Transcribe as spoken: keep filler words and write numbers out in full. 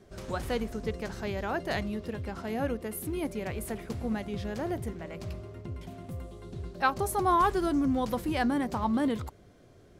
وثالث تلك الخيارات أن يترك خيار تسمية رئيس الحكومة لجلالة الملك. اعتصم عدد من موظفي أمانة عمان الكبرى